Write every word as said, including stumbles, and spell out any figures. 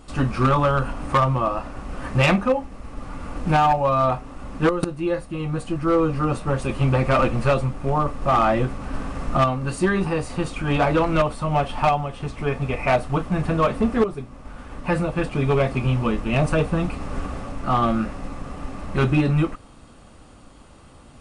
Driller from uh, Namco. Now, uh, there was a D S game, Mister Driller Drill Express, that came back out like in two thousand four or five. Um, the series has history. I don't know so much how much history I think it has with Nintendo. I think there was a has enough history to go back to Game Boy Advance, I think. Um, it would be a new